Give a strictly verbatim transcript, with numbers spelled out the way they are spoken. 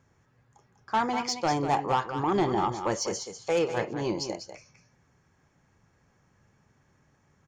Carmen explained that Rachmaninoff was his favorite music.